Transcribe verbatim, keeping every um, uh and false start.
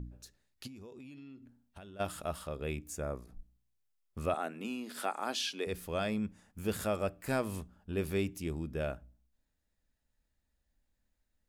כי הואיל הלך אחרי צו. ואני חעש לאפרים, וחרקב לבית יהודה.